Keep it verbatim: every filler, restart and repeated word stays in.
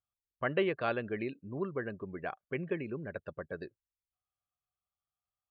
பண்டைய காலங்களில் நூல் வழங்கும் விழா பெண்களிலும் நடத்தப்பட்டது.